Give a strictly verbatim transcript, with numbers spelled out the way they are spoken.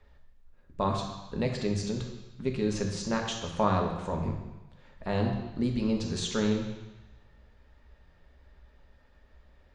But the next instant, Vickers had snatched the firelock from him, and, leaping into the stream,